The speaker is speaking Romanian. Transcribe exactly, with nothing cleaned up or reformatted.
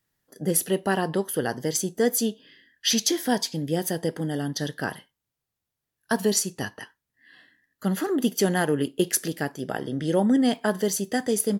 despre paradoxul adversității și ce faci când viața te pune la încercare. Adversitatea. Conform dicționarului explicativ al limbii române, adversitatea este